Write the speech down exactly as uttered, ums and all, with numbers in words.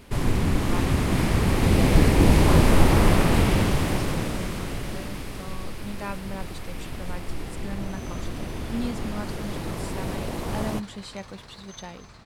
nie dałabym rady się tutaj przeprowadzić ze względu na koszty. Nie jest mi łatwo mieszkać samej, ale muszę się jakoś przyzwyczaić.